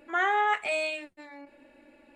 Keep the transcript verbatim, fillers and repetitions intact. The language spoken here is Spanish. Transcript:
Más en